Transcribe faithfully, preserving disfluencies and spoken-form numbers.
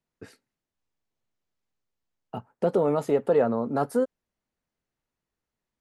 あ、だと思います。やっぱりあの、夏